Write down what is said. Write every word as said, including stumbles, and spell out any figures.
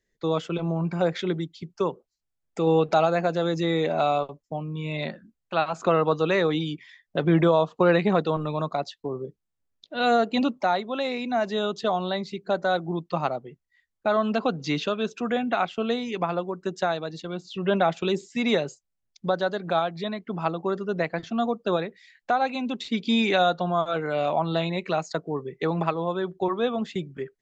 তো আসলে মনটা আসলে বিক্ষিপ্ত। তো তারা দেখা যাবে যে ফোন নিয়ে ক্লাস করার বদলে ওই ভিডিও অফ করে রেখে হয়তো অন্য কোনো কাজ করবে। আহ, কিন্তু তাই বলে এই না যে হচ্ছে অনলাইন শিক্ষা তার গুরুত্ব হারাবে। কারণ দেখো, যেসব স্টুডেন্ট আসলেই ভালো করতে চায় বা যেসব স্টুডেন্ট আসলেই সিরিয়াস বা যাদের গার্জিয়ান একটু ভালো করে তাদের দেখাশোনা করতে পারে, তারা কিন্তু ঠিকই আহ, তোমার অনলাইনে ক্লাসটা করবে এবং ভালোভাবে করবে এবং শিখবে।